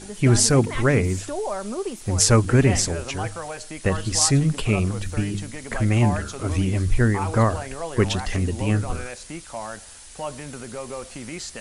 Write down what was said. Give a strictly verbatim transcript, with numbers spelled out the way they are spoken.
He was so brave and so good a soldier that he soon came to be commander of the Imperial Guard, which attended the Emperor.